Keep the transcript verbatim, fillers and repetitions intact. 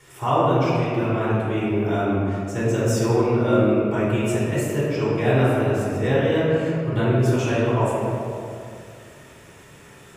V, dann steht da meinetwegen, ähm, Sensation, ähm, bei G Z S Z, Joe Gerner, Fantasy-Serie. Und dann ist wahrscheinlich noch auf